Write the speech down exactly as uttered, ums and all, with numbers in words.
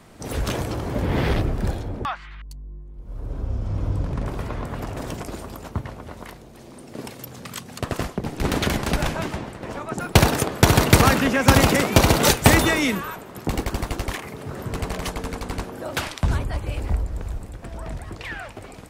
Feindlicher Sanitäten! Seht ihr ihn?